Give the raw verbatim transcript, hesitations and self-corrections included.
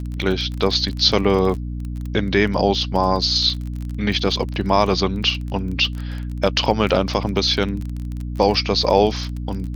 dass die Zölle in dem Ausmaß nicht das Optimale sind und er trommelt einfach ein bisschen, bauscht das auf und